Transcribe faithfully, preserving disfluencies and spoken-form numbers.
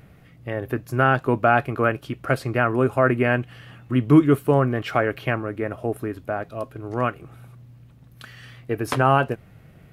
And if it's not, go back and go ahead and keep pressing down really hard again. Reboot your phone and then try your camera again. Hopefully it's back up and running. If it's not, then